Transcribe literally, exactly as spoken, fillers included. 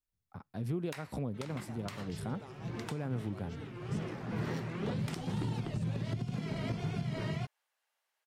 hij wilde רק חומר גלם, עשיתי רק עריכה, הכל היה מבולגן.